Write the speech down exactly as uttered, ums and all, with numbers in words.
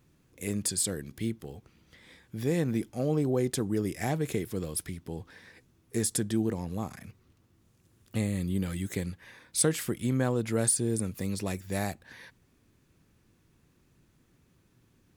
into certain people, then the only way to really advocate for those people is to do it online. And, you know, you can search for email addresses and things like that.